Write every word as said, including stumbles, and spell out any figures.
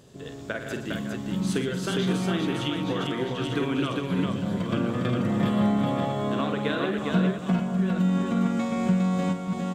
Back to D. Back to D. So you're essentially so playing the G chord, but you're just doing no. Doing no. And all together, together.